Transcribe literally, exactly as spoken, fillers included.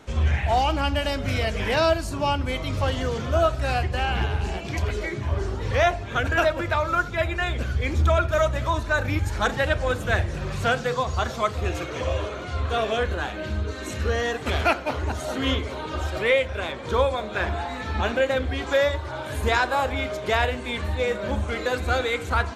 on one hundred M B, and here's one waiting for you. Look at that. A one hundred M B download किया कि नहीं? Install करो, देखो उसका reach हर जगह पहुंचता है। सर देखो हर शॉट खेल सकते हैं। Cover drive, square cut, SVEEP, straight drive, जो मांगता है। one hundred M B पे ज्यादा रीच गारंटीड। फेसबुक, ट्विटर सब एक साथ